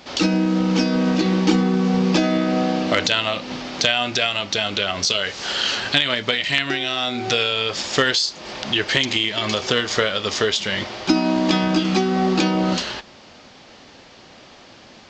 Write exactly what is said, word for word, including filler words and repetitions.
Or down, up, down, down, up, down, down, sorry. Anyway, but you're hammering on the first, your pinky on the third fret of the first string.